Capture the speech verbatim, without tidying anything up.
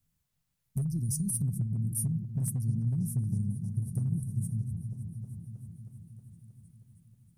Wenn Sie das Hilfstelefon benutzen, müssen Sie eine Nullfehlwählung auch dann prüfen.